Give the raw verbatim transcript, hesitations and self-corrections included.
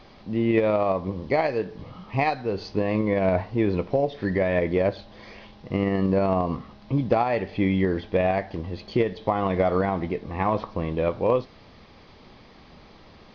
the uh, guy that had this thing, uh, he was an upholstery guy, I guess, and um, he died a few years back, and his kids finally got around to getting the house cleaned up. Well, it was